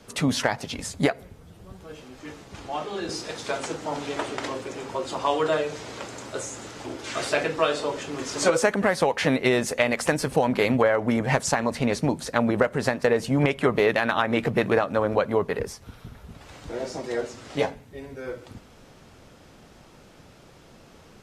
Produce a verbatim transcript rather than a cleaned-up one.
two strategies. Yeah. One question. If your model is extensive form games with perfectly called, so how would I, a, a second price auction with similar? So a second price auction is an extensive form game where we have simultaneous moves, and we represent it as you make your bid and I make a bid without knowing what your bid is. Can I ask something else? Yeah. In the